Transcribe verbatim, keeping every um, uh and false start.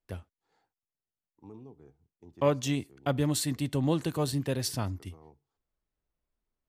Oggi abbiamo sentito molte cose interessanti.